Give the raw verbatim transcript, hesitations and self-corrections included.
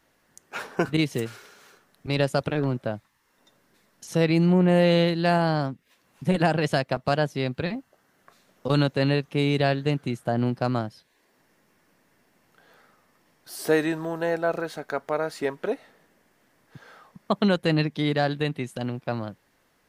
Dice, mira esta pregunta. ¿Ser inmune de la, de la resaca para siempre o no tener que ir al dentista nunca más? ¿Ser inmune de la resaca para siempre? O no tener que ir al dentista nunca más.